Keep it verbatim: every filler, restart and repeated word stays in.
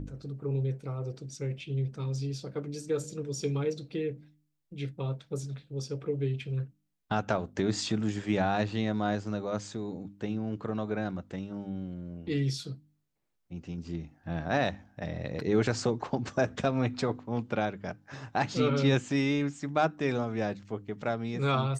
tá tudo cronometrado, tudo certinho e tal, e isso acaba desgastando você mais do que, de fato, fazendo com que você aproveite, né? Ah, tá. O teu estilo de viagem é mais um negócio. Tem um cronograma, tem um. Isso. Entendi. É, é, é, eu já sou completamente ao contrário, cara. A gente ia Aham. se, se bater numa viagem, porque pra mim, assim, Ah,